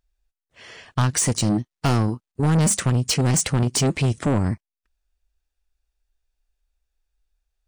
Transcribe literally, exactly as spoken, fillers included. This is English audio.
Oxygen, O, one S twenty-two S twenty-two P four.